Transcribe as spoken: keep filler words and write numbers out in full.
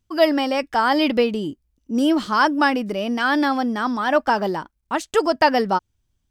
ಸರಕುಗಳ್ಮೇಲೆ ಕಾಲಿಡ್ಬೇಡಿ! ನೀವ್ ಹಾಗ್ಮಾಡಿದ್ರೆ ನಾನ್ ಅವನ್ನ ಮಾರೋಕ್ಕಾಗಲ್ಲ, ಅಷ್ಟೂ ಗೊತ್ತಾಗಲ್ವಾ?